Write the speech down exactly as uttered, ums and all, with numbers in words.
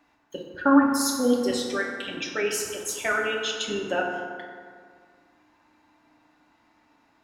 The current school district can trace its heritage to the